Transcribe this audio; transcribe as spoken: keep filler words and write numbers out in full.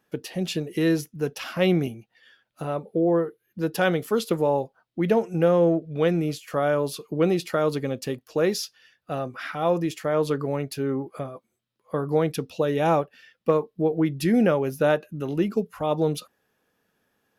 but tension is the timing, um, or the timing. First of all, we don't know when these trials, when these trials are going to take place, um, how these trials are going to uh, are going to play out. But what we do know is that the legal problems